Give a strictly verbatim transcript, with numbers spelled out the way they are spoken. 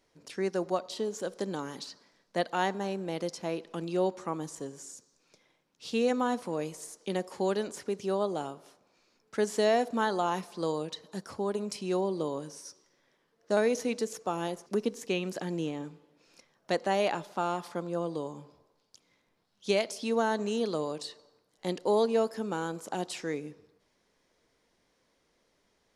through the watches of the night, that I may meditate on your promises. Hear my voice in accordance with your love. Preserve my life, Lord, according to your laws. Those who despise wicked schemes are near, but they are far from your law. Yet you are near, Lord, and all your commands are true.